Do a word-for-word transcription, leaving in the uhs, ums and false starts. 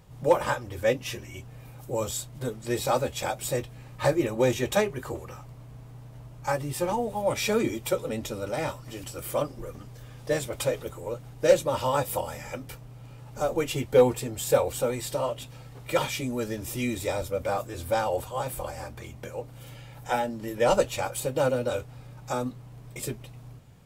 what happened eventually was that this other chap said, "Have you know, where's your tape recorder?" And he said, "Oh, oh, I'll show you." He took them into the lounge, into the front room. There's my tape recorder. There's my hi-fi amp, uh, which he'd built himself. So he starts gushing with enthusiasm about this Valve hi-fi amp he'd built. And the, the other chap said, "No, no, no." Um, he said,